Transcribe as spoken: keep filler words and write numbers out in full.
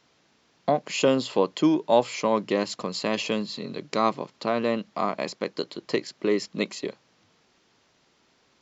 auctions for two offshore gas concessions in the Gulf of Thailand are expected to takes place next year